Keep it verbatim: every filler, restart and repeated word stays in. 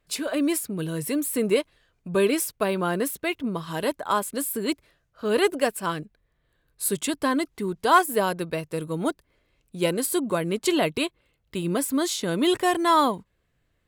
چھ أمس ملٲزم سٕنٛد بٔڑس پیمانس پیٹھ مہارت آسنہٕ سۭتۍ حٲرت گژھان۔ سُہ چھ تنہٕ تیوٗتاہ زیادٕ بہتر گوٚمت ینہٕ سُہ گۄڑنچہ لٹہ ٹیمس منٛز شٲمل کرنہٕ آو۔